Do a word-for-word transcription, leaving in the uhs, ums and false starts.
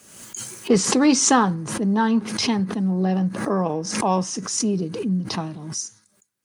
His three sons, the ninth, tenth, and eleventh Earls, all succeeded in the titles.